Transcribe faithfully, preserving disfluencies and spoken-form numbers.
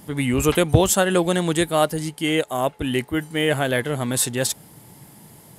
पे भी यूज़ होते हैं। बहुत सारे लोगों ने मुझे कहा था जी कि आप लिक्विड में हाइलाइटर हमें सजेस्ट